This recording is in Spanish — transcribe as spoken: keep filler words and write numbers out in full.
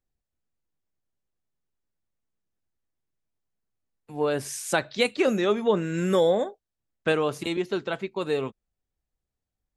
Pues aquí, aquí donde yo vivo, no, pero sí he visto el tráfico de